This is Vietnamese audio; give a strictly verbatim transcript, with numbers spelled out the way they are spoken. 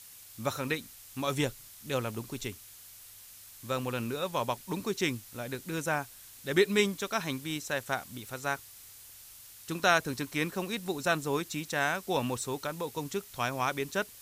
và khẳng định mọi việc đều làm đúng quy trình. Và một lần nữa vỏ bọc đúng quy trình lại được đưa ra để biện minh cho các hành vi sai phạm bị phát giác. Chúng ta thường chứng kiến không ít vụ gian dối trí trá của một số cán bộ công chức thoái hóa biến chất